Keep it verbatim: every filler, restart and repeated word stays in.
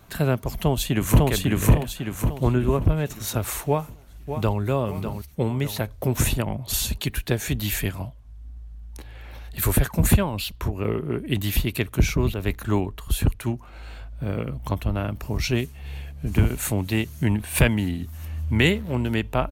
Très important aussi le vocabulaire. On ne doit pas mettre sa foi dans l'homme, on met sa confiance, qui est tout à fait différent. Il faut faire confiance pour euh, édifier quelque chose avec l'autre, surtout euh, quand on a un projet de fonder une famille. Mais on ne met pas